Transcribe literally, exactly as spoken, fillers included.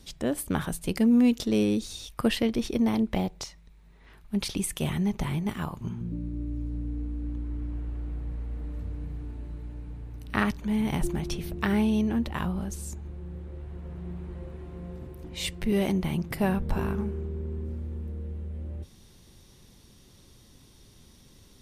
Mach es dir gemütlich, kuschel dich in dein Bett und schließ gerne deine Augen. Atme erstmal tief ein und aus. Spür in deinen Körper.